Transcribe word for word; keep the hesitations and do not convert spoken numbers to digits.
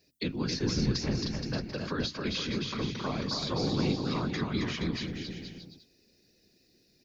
It was insisted that the first issue comprised solely contributions.